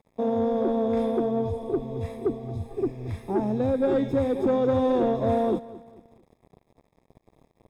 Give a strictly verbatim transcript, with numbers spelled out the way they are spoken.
اهل بیت تو رو